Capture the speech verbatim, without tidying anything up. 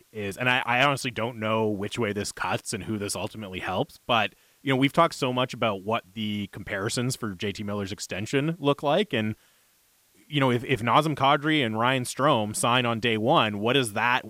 is, and I, I honestly don't know which way this cuts and who this ultimately helps, but you know, we've talked so much about what the comparisons for J T Miller's extension look like, and you know, if, if Nazem Kadri and Ryan Strome sign on day one, what does that